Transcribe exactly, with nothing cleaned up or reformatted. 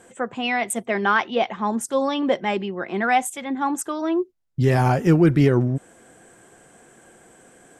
for parents if they're not yet homeschooling, but maybe were interested in homeschooling? Yeah, it would be a